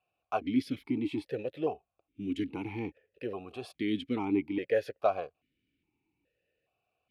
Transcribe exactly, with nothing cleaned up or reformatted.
اگلی صف کی نشستیں مت لو، مجھے ڈر ہے کہ وہ مجھے اسٹیج پر آنے کے لیے کہہ سکتا ہے۔